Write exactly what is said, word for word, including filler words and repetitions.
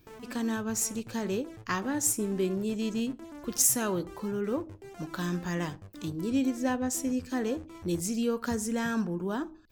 Bikana abasirikale abasimba ennyiriri ku kisaawe Kololo mu Kampala. Ennyiriri z'abasirikale ne ziryoka zirambulwa